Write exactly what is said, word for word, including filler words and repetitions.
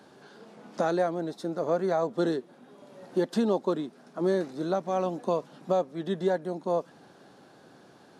ताले आमे निश्चिंत भाव या उपरे एठी नकरी आमे जिलापाल पीडीडीआरडीओ